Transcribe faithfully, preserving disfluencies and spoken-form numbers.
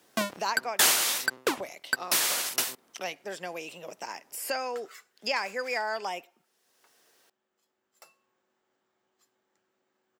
That got quick. Oh, like, there's no way you can go with that. So, yeah, here we are, like,